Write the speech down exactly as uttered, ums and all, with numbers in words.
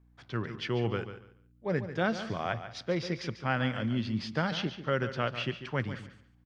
to reach orbit. When it does fly, SpaceX are planning on using Starship prototype ship twenty